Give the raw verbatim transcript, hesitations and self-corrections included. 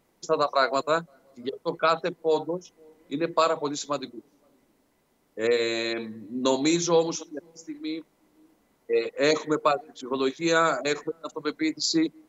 αυτά τα πράγματα. Γι' αυτό κάθε πόντος είναι πάρα πολύ σημαντικό. Ε, νομίζω όμως ότι αυτή τη στιγμή ε, έχουμε πάρει την ψυχολογία, έχουμε την αυτοπεποίθηση,